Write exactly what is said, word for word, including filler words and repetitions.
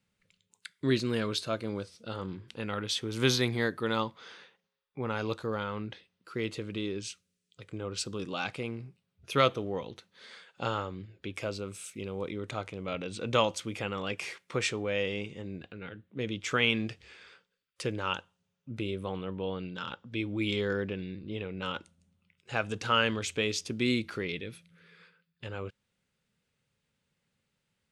recently I was talking with um, an artist who was visiting here at Grinnell. When I look around, creativity is like noticeably lacking throughout the world um, because of, you know, what you were talking about. As adults, we kind of like push away and, and are maybe trained to not be vulnerable and not be weird and, you know, not have the time or space to be creative. And I was